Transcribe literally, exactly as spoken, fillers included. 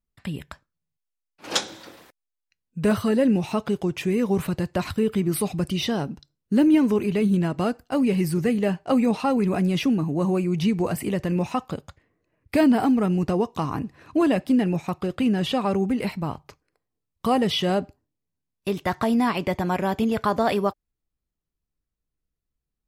دقيق. دخل المحقق تشوي غرفة التحقيق بصحبة شاب لم ينظر إليه ناباك أو يهز ذيله أو يحاول أن يشمه وهو يجيب أسئلة المحقق. كان أمرا متوقعا، ولكن المحققين شعروا بالإحباط. قال الشاب: التقينا عدة مرات لقضاء وقت